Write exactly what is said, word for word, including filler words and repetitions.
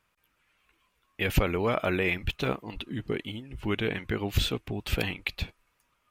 Er verlor alle Ämter und über ihn wurde ein Berufsverbot verhängt.